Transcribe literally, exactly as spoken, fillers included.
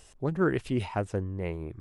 Wonder if he has a name.